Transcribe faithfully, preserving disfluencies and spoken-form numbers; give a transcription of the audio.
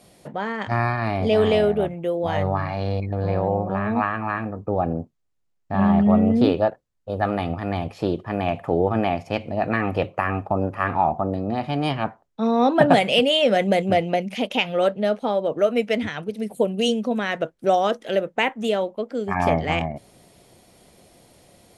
แบบว่าใช่เรใช่็วๆแบบด่วนไวๆๆอ๋อเร็วๆล้างล้างล้างด่วนๆอืใช่คนฉีดก็มมีตำแหน่งแผนกฉีดแผนกถูแผนกเช็ดแล้วก็นั่งเก็บตังค์คนทางออกคนหนึ่งเนี่ยแค่เนี้ยครับ อ๋อมันเหมือนไอ้นี่เหมือนเหมือนเหมือนเหมือนแข่งรถเนอะพอแบบรถมีปัญหาก็จะมีคนวิ่งเข้ามาแบบล้ออะไรแบบแป๊บเดียวก็คือใช่เสร็จแล้วใช่